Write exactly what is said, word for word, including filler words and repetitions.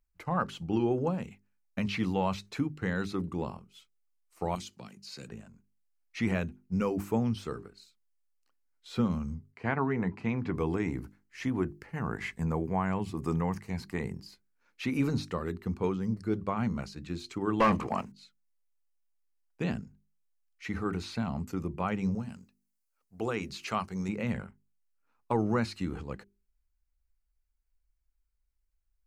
Tarps blew away, and she lost two pairs of gloves. Frostbite set in. She had no phone service. Soon, Katerina came to believe she would perish in the wilds of the North Cascades. She even started composing goodbye messages to her loved ones. Then, she heard a sound through the biting wind, blades chopping the air. A rescue helicopter